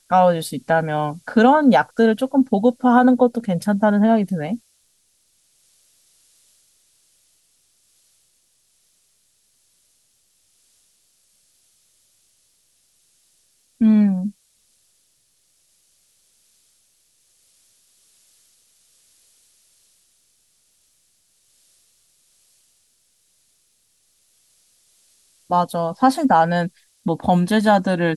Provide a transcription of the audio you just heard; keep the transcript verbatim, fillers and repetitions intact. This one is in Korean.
가까워질 수 있다면 그런 약들을 조금 보급화하는 것도 괜찮다는 생각이 드네. 음, 맞아. 사실 나는 뭐 범죄자들을